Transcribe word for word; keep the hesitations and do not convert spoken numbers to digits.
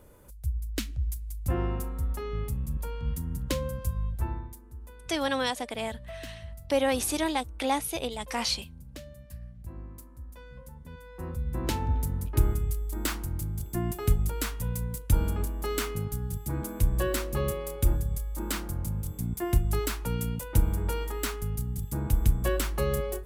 Y bueno, me vas a creer, pero hicieron la clase en la calle.